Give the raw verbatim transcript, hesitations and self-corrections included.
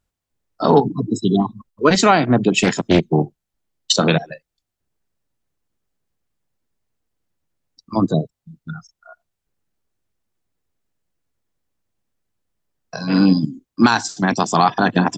او نبدأ سباحه. وايش رايك نبدا بشيء خفيف ونشتغل عليه؟ ممتاز. ممتاز. أمم، ما سمعتها صراحه، لكن